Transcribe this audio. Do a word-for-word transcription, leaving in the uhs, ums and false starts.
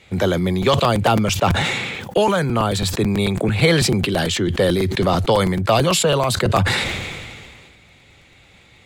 jotain tämmöistä olennaisesti niin kuin helsinkiläisyyteen liittyvää toimintaa, jos ei lasketa